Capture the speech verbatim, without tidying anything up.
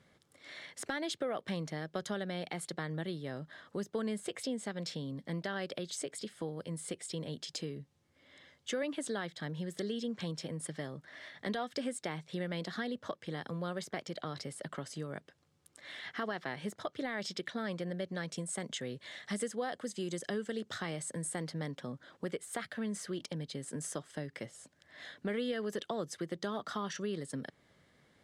Spanish Baroque painter Bartolomé Esteban Murillo was born in sixteen seventeen and died aged sixty-four in sixteen eighty-two. During his lifetime, he was the leading painter in Seville, and after his death, he remained a highly popular and well-respected artist across Europe. However, his popularity declined in the mid-nineteenth century as his work was viewed as overly pious and sentimental, with its saccharine sweet images and soft focus. Murillo was at odds with the dark, harsh realism